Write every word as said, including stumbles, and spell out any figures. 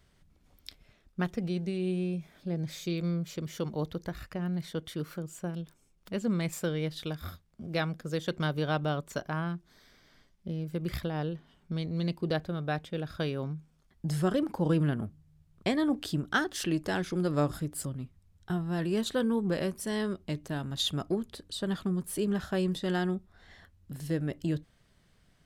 מה תגידי לנשים ששומעות אותך כאן, נשות שופרסל? איזה מסר יש לך, גם כזה שאת מעבירה בהרצאה, ובכלל, מנקודת המבט שלך היום? דברים קורים לנו. אין לנו כמעט שליטה על שום דבר חיצוני. אבל יש לנו בעצם את המשמעות שאנחנו מוצאים לחיים שלנו, ויותר